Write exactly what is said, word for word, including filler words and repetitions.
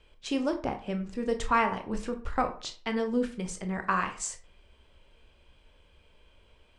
She looked at him through the twilight with reproach and aloofness in her eyes.